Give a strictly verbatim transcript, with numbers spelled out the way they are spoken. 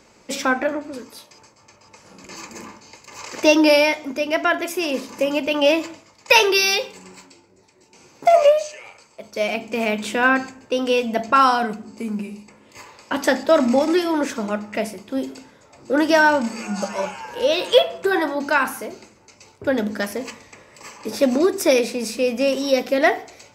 Shorter opposites. Tenge, tenge parteksi, tenge, tenge, tenge, tenge. It's a headshot. Tenge, the power of tenge. আচ্ছা তোর বন্ধু কোনো short খাইছে তুই উনি কি একটু না বোকা আছে একটু না বোকা আছে সে বুঝছে সে যে ইয়া খেলে